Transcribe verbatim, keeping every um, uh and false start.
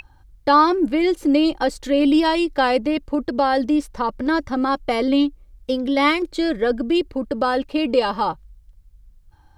टाम विल्स ने आस्ट्रेलियाई कायदे फुटबाल दी स्थापना थमां पैह्‌लें इंग्लैंड च रग्बी फुटबाल खेढेआ हा।